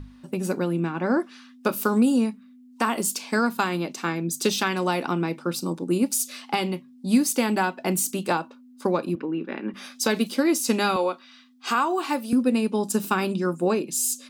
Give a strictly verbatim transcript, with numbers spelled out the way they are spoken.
things that really matter. But for me, that is terrifying at times to shine a light on my personal beliefs, and you stand up and speak up for what you believe in. So I'd be curious to know, how have you been able to find your voice